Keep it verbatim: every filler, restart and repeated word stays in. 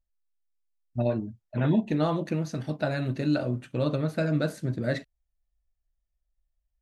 هقول لك انا ممكن اه ممكن مثلا احط عليها نوتيلا او شوكولاته مثلا، بس ما تبقاش